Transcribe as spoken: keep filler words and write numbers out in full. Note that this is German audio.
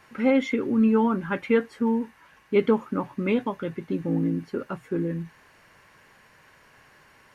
Die Europäische Union hat hierzu jedoch noch mehrere Bedingungen zu erfüllen.